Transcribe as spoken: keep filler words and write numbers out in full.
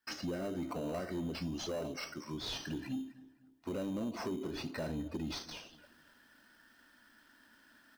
piada e com lágrimas nos olhos que vos escrevi, porém não foi para ficarem tristes.